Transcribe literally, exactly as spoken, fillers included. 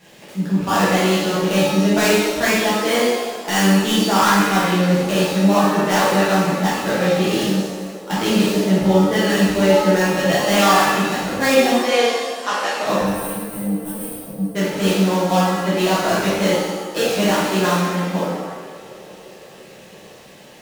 can comply with any of the obligations. They're both processes. Um, E S A R and private investigation, whilst they're dealt with under separate regimes, I think it's just important that employers remember that they are actually separate processes, have separate obligations, simply ignore one for the other because it could actually land in